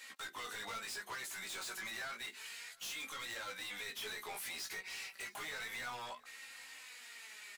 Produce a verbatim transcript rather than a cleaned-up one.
Per quello che riguarda i sequestri, diciassette miliardi, cinque miliardi invece le confische. E qui arriviamo